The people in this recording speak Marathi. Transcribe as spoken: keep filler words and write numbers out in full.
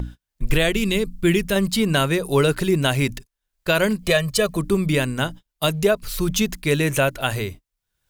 ग्रॅडीने पीडितांची नावे ओळखली नाहीत कारण त्यांच्या कुटुंबियांना अद्याप सूचित केले जात आहे.